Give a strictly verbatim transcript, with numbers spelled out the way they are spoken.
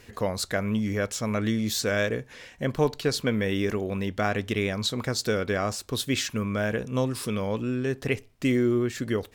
amerikanska nyhetsanalyser. En podcast med mig, Ronny Berggren, som kan stödjas på swishnummer noll sju noll trettio tjugoåtta